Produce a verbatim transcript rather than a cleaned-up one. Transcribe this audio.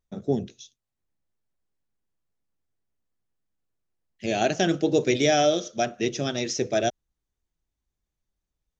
juntos. Eh, ahora están un poco peleados, van, de hecho van a ir separados.